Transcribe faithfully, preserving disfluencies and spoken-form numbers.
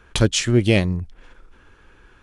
touch you again.